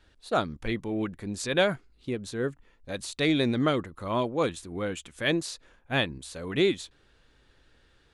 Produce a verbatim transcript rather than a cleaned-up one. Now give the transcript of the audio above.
Some people would consider, he observed, that stealing the motor car was the worst offence, and so it is.